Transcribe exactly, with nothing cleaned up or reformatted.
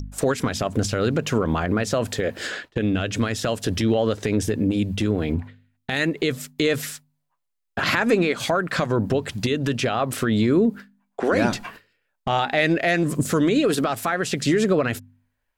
force myself necessarily, but to remind myself, to to nudge myself to do all the things that need doing. And if if having a hardcover book did the job for you, great. Yeah. Uh, and and for me, it was about five or six years ago when I